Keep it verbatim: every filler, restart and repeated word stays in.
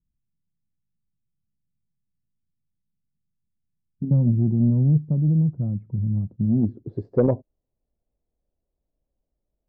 Não, digo, não o Estado Democrático, Renato, não isso. O sistema